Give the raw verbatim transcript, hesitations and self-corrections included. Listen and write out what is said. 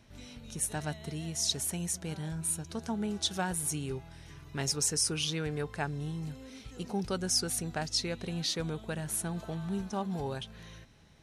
que estava triste, sem esperança, totalmente vazio, mas você surgiu em meu caminho e com toda a sua simpatia preencheu meu coração com muito amor.